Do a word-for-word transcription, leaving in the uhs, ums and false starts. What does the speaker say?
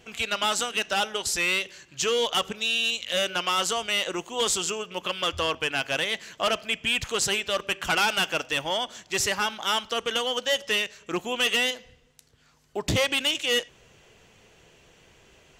उनकी नमाज़ों के ताल्लुक़ से जो अपनी नमाज़ों में रुकू और सुजूद मुकम्मल तौर पे ना करे और अपनी पीठ को सही तौर पे खड़ा ना करते हों, जैसे हम आम तौर पे लोगों को देखते हैं रुकू में गए, उठे भी नहीं कि